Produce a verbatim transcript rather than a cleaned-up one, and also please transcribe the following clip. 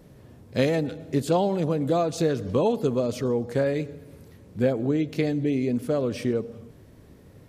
And it's only when God says both of us are okay that we can be in fellowship